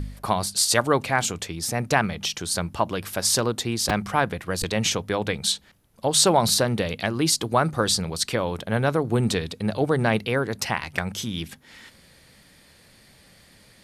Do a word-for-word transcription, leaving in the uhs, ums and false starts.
caused several casualties and damage to some public facilities and private residential buildings. Also on Sunday, at least one person was killed and another wounded in an overnight air attack on Kyiv.